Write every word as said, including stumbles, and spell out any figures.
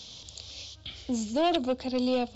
Здорово, королева.